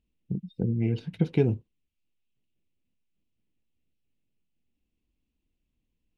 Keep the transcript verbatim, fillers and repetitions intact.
بس هي الفكرة في كده.